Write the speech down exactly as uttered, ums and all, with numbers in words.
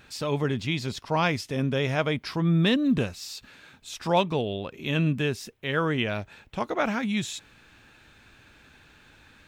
over to Jesus Christ, and they have a tremendous struggle in this area. Talk about how you